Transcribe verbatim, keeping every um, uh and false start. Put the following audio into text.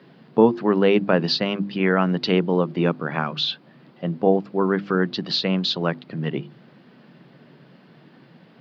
Both were laid by the same peer on the table of the upper house, and both were referred to the same select committee.